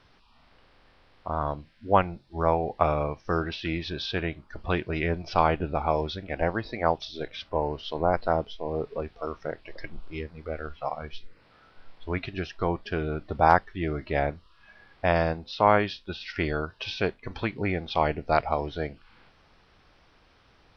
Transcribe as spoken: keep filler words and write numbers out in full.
Um, one row of vertices is sitting completely inside of the housing, and everything else is exposed, so that's absolutely perfect. It couldn't be any better size. So we can just go to the back view again and size the sphere to sit completely inside of that housing.